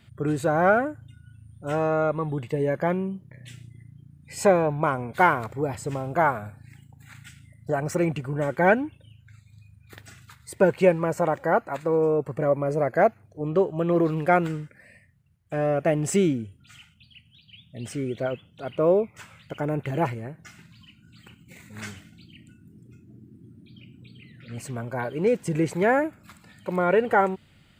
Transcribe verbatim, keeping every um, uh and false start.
berusaha e, membudidayakan semangka, buah semangka yang sering digunakan sebagian masyarakat atau beberapa masyarakat untuk menurunkan e, tensi tensi atau tekanan darah ya. Ini semangka, ini jenisnya kemarin kami